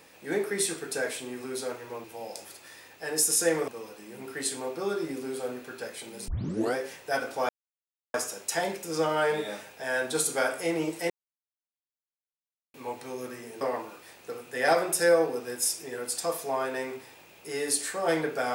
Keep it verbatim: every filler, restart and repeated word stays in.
You increase your protection, you lose on your involved. And it's the same with mobility. You increase your mobility, you lose on your protection. Right? That applies to tank design yeah. and just about any, any mobility and armor. The, the Aventail with its, you know, its tough lining is trying to balance